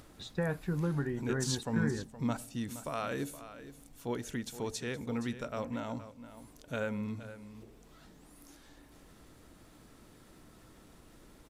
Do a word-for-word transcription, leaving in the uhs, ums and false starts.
Statue of Liberty and during it's this from period. Matthew five, forty-three to forty-eight. I'm going to read that out now. Um,